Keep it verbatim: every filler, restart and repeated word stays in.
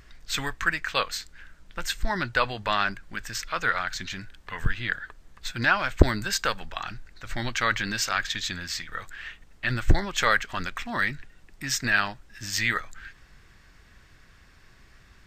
So we're pretty close. Let's form a double bond with this other oxygen over here. So now I've formed this double bond. The formal charge on this oxygen is zero, and the formal charge on the chlorine is now zero.